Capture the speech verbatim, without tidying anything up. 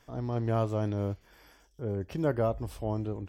einmal im Jahr seine äh, Kindergartenfreunde und